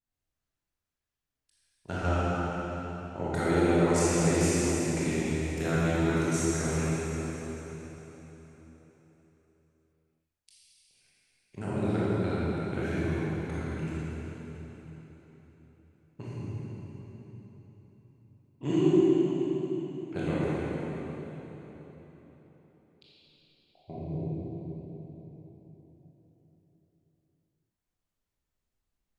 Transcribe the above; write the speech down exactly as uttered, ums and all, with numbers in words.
Ajá. O que había algo así feísimo de que te da mil vueltas la cabeza. No, la, la, la- la prefiero calmadita. Ujú. Mm, el orden. Oh.